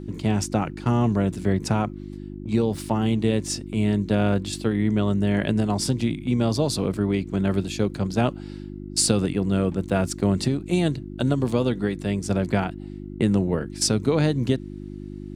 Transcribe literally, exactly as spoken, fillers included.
cast dot com. Right at the very top, you'll find it, and uh, just throw your email in there, and then I'll send you emails also every week whenever the show comes out, so that you'll know that that's going to, and a number of other great things that I've got in the works. So go ahead and get